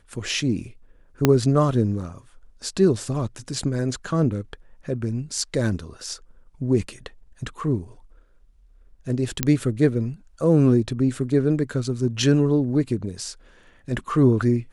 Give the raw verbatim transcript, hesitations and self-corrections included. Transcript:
for she, who was not in love, still thought that this man's conduct had been scandalous, wicked, and cruel. And if to be forgiven, only to be forgiven because of the general wickedness and cruelty